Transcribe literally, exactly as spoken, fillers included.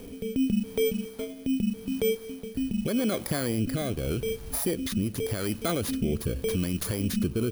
When they're not carrying cargo, ships need to carry ballast water to maintain stability.